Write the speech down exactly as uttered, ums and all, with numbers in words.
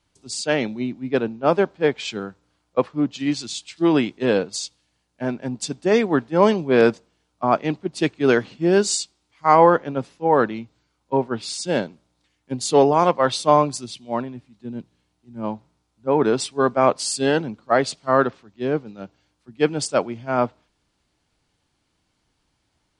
the same. We we get another picture of who Jesus truly is. And, and today we're dealing with, uh, in particular, his power and authority over sin. And so a lot of our songs this morning, if you didn't, you know, notice, were about sin and Christ's power to forgive and the forgiveness that we have.